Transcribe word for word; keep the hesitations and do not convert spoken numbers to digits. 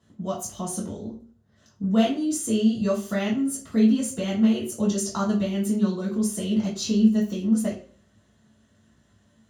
what's possible. When you see your friends, previous bandmates, or just other bands in your local scene achieve the things that